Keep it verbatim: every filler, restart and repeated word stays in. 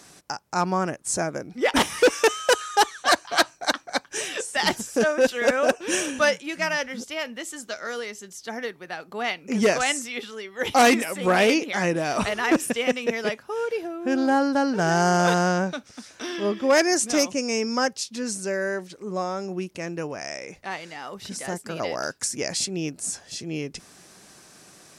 I- I'm on at seven. Yeah. That's so true. But you got to understand, this is the earliest it started without Gwen. Yes. Gwen's usually really I know, right? Here. I know. And I'm standing here like, hooty hoo. La la la. Well, Gwen is no. taking a much deserved long weekend away. I know. She Just does that girl need it. works. Yeah, she needs, she needed to